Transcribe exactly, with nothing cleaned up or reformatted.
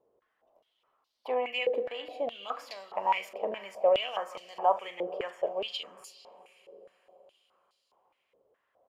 During the occupation, Moxer organized communist guerrillas in the Lublin and Kielce regions.